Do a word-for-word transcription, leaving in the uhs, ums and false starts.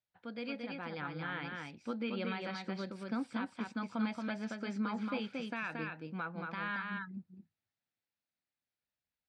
Poderia, poderia trabalhar, trabalhar mais? Poderia, poderia, mas acho que eu vou descansar, porque senão começo a fazer as coisas mal feitas, sabe? Com má vontade.